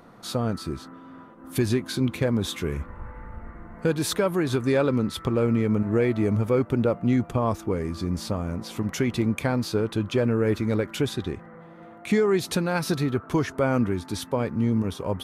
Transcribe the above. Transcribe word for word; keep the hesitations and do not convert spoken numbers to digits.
sciences, physics and chemistry. Her discoveries of the elements polonium and radium have opened up new pathways in science, from treating cancer to generating electricity. Curie's tenacity to push boundaries despite numerous obstacles